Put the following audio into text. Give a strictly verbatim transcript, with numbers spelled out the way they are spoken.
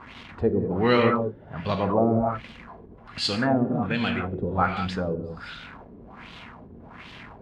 take over the world, and blah, blah, blah. So now they might be able to lock themselves